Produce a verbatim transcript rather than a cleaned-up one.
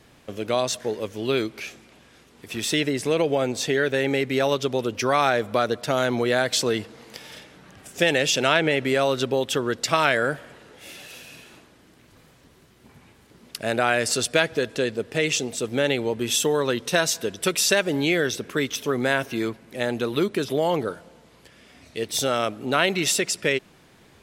Of the Gospel of Luke. If you see these little ones here, they may be eligible to drive by the time we actually finish, and I may be eligible to retire. And I suspect that uh, the patience of many will be sorely tested. It took seven years to preach through Matthew, and uh, Luke is longer. It's uh, ninety-six pages.